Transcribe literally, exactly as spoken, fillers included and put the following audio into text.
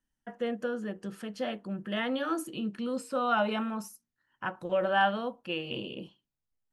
Atentos de tu fecha de cumpleaños. Incluso habíamos acordado que